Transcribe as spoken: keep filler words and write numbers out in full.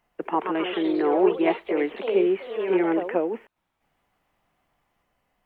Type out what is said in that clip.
the population know, yes, there is a case here on the coast.